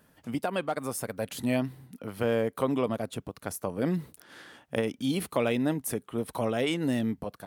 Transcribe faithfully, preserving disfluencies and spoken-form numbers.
Witamy bardzo serdecznie w konglomeracie podcastowym i w kolejnym cyklu, w kolejnym podcastie